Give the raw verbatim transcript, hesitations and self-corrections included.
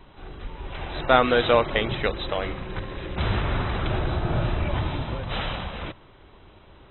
Spam those arcane shots, time.